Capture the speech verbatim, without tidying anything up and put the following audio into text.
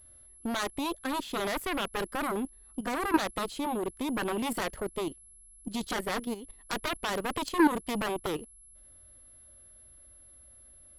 माती आणि शेणाचा वापर करून गौर मातेची मूर्ती बनवली जात होती, जिच्या जागी आता पार्वतीची मूर्ती बनते.